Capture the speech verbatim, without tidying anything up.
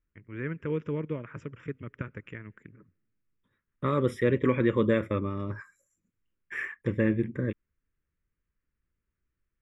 وزي ما انت قلت برضو على حسب الخدمة بتاعتك يعني وكده. اه بس يا ريت الواحد ياخد اعفاء، ما انت فاهم انت.